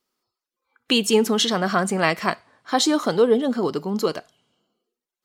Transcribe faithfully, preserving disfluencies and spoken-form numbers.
毕竟从市场的行情来看，还是有很多人认可我的工作的。